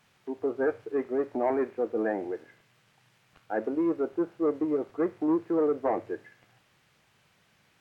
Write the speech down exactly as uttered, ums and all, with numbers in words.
who possess a great knowledge of the language. I believe that this will be of great mutual advantage.